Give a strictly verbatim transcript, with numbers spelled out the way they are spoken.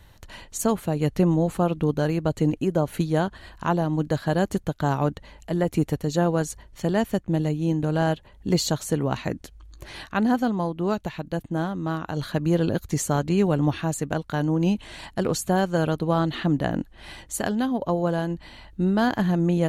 سوف يتم فرض ضريبة إضافية على مدخرات التقاعد التي تتجاوز ثلاثة ملايين دولار للشخص الواحد. عن هذا الموضوع تحدثنا مع الخبير الاقتصادي والمحاسب القانوني الأستاذ رضوان حمدان. سألناه أولا ما أهمية